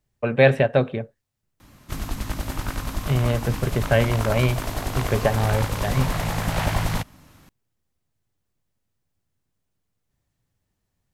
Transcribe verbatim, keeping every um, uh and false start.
volverse a Tokio, eh, pues porque está viviendo ahí y pues ya no va a vivir ahí.